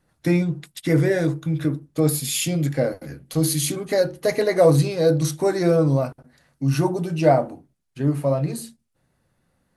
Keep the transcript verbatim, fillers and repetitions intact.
Tem, quer ver como que eu tô assistindo, cara? Tô assistindo que é, até que é legalzinho, é dos coreanos lá. O Jogo do Diabo. Já ouviu falar nisso?